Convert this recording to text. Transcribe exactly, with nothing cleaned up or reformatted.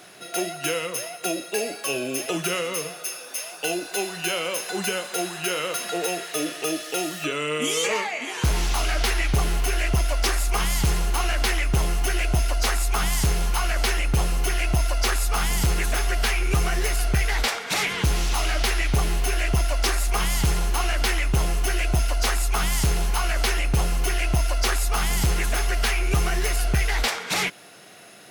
Oh yeah, oh oh oh, oh yeah. Oh oh yeah, oh yeah, oh yeah, oh oh oh oh oh yeah. Yeah. All I really want, really want for Christmas. All I really want, really want for Christmas. All I really want, really want for Christmas is everything on my list, baby. Hey. All I really want, really want for Christmas. All I really want, really want for Christmas. All I really want, really want for Christmas is everything on my list, baby. Hey.